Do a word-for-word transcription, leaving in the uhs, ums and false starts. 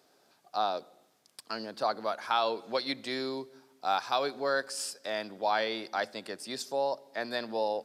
Uh, I'm going to talk about how what you do, uh, how it works, and why I think it's useful, and then we'll